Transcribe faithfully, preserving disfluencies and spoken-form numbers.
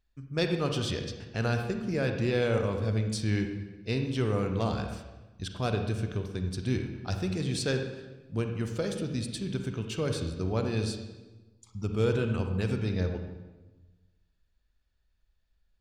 Maybe not just yet. And I think the idea of having to end your own life is quite a difficult thing to do. I think, as you said, when you're faced with these two difficult choices, the one is the burden of never being able